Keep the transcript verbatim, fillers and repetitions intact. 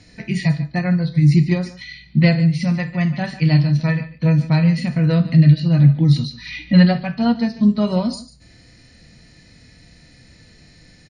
y se afectaron los principios de rendición de cuentas y la transpar- transparencia perdón, en el uso de recursos. En el apartado tres punto dos